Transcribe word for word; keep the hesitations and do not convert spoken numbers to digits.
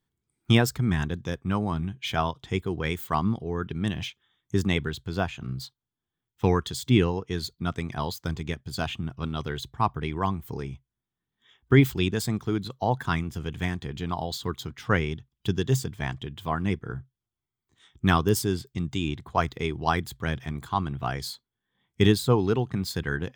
He has commanded that no one shall take away from or diminish his neighbor's possessions. For to steal is nothing else than to get possession of another's property wrongfully. Briefly, this includes all kinds of advantage in all sorts of trade to the disadvantage of our neighbor. Now this is indeed quite a widespread and common vice. It is so little considered